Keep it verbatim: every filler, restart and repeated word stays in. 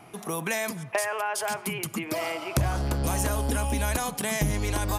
O problema, ela já vive e vem de casa. Nós é o trampo e nós não treme, nós